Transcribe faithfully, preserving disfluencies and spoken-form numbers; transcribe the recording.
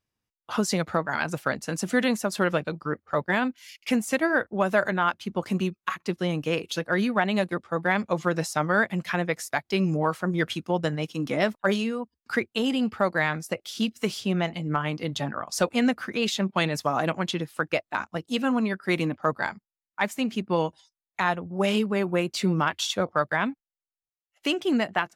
hosting a program, as a for instance, if you're doing some sort of like a group program, consider whether or not people can be actively engaged. Like, are you running a group program over the summer and kind of expecting more from your people than they can give? Are you creating programs that keep the human in mind in general? So in the creation point as well, I don't want you to forget that. Like, even when you're creating the program, I've seen people add way, way, way too much to a program, thinking that that's